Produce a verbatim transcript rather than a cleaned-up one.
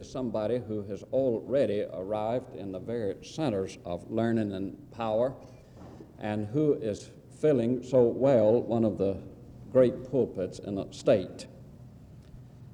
Somebody who has already arrived in the very centers of learning and power, and who is filling so well one of the great pulpits in the state.